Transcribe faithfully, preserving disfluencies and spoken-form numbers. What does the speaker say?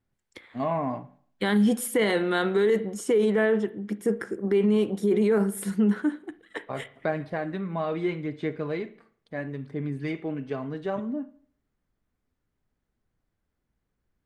Aa. Yani hiç sevmem. Böyle şeyler bir tık beni geriyor aslında. Bak ben kendim mavi yengeç yakalayıp kendim temizleyip onu canlı canlı